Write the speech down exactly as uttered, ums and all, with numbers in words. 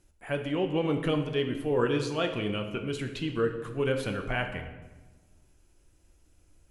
Had the old woman come the day before, it is likely enough that Mister Teebrick would have sent her packing.